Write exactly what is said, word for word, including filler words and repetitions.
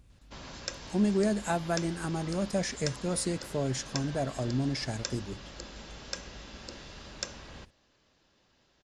او میگوید اولین عملیاتش احداث یک فاحشه‌خانه در آلمان شرقی بود.